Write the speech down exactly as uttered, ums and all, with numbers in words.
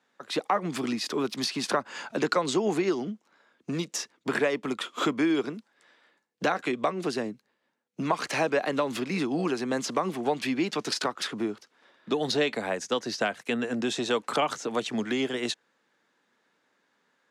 Als je arm verliest, of dat je misschien straat. Er kan zoveel niet begrijpelijk gebeuren. Daar kun je bang voor zijn. Macht hebben en dan verliezen. Oeh, daar zijn mensen bang voor. Want wie weet wat er straks gebeurt. De onzekerheid, dat is het eigenlijk. En, en dus is ook kracht, wat je moet leren is